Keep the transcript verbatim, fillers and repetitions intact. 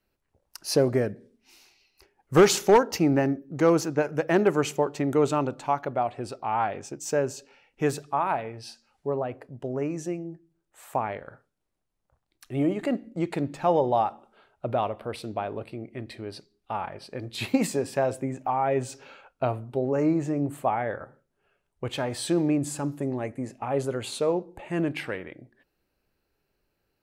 So good. Verse fourteen then goes, the, the end of verse fourteen goes on to talk about his eyes. It says, his eyes were like blazing fire. And you know, you can, you can tell a lot about a person by looking into his eyes. And Jesus has these eyes of blazing fire, which I assume means something like these eyes that are so penetrating